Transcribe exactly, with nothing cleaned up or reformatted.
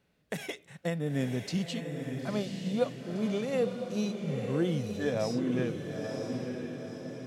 And then in the teaching, I mean, you, we live, eat, and breathe. Yeah, we live.